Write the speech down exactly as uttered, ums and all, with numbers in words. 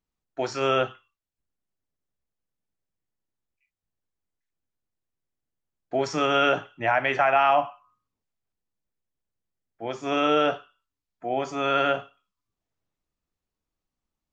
不是。不是，你还没猜到。不是，不是。